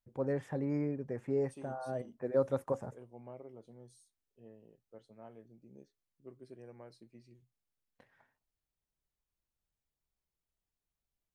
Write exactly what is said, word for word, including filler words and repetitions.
poder salir de fiesta, Sí, sí, entre otras cosas. el formar relaciones eh, personales, ¿entiendes? Yo creo que sería lo más difícil.